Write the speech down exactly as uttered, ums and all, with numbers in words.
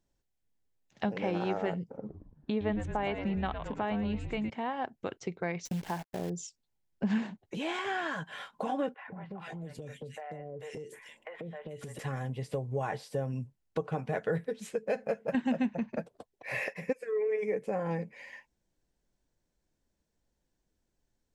Okay, then, you've, uh, in, you've inspired me not to buy new skincare, but to grow some peppers. Yeah, growing peppers are just the best. It's, it's such a good time just to watch them become peppers. It's a really good time.